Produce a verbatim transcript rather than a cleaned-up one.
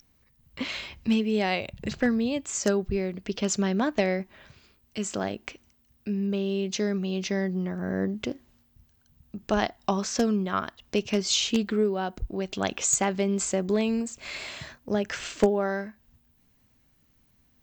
Maybe I, for me, it's so weird because my mother is like major, major nerd, but also not, because she grew up with like seven siblings, like four